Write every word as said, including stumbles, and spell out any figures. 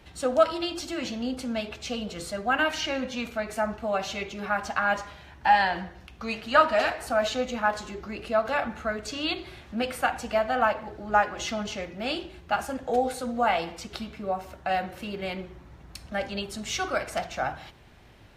So what you need to do is you need to make changes. So when I've showed you, for example, I showed you how to add um, Greek yogurt. So I showed you how to do Greek yogurt and protein, mix that together like, like what Sean showed me. That's an awesome way to keep you off um, feeling like you need some sugar, et cetera.